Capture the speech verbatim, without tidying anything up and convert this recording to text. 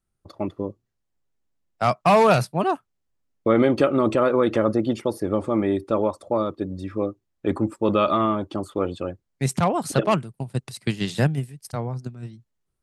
trente fois. Ah, ah ouais, à ce point-là? Ouais, même Kar- non, Kara- ouais, Karate Kid, je pense que c'est vingt fois, mais Star Wars trois peut-être dix fois. Et Kung Fu Panda un quinze fois, je dirais. Mais Star Wars, ça parle de quoi en fait? Parce que j'ai jamais vu de Star Wars de ma vie.